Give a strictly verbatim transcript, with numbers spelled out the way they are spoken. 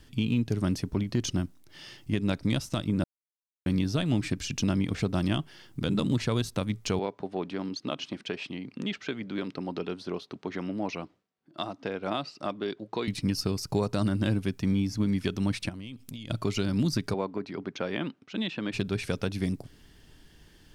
i interwencje polityczne. Jednak miasta i które nie zajmą się przyczynami osiadania, będą musiały stawić czoła powodziom znacznie wcześniej, niż przewidują to modele wzrostu poziomu morza. A teraz, aby ukoić nieco składane nerwy tymi złymi wiadomościami i jako że muzyka łagodzi obyczaje, przeniesiemy się do świata dźwięku.